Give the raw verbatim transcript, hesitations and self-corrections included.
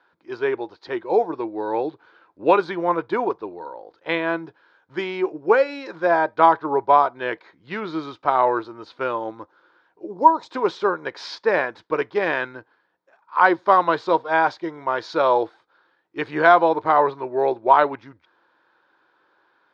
is able to take over the world, what does he want to do with the world? And the way that Doctor Robotnik uses his powers in this film works to a certain extent, but again, I found myself asking myself, if you have all the powers in the world, why would you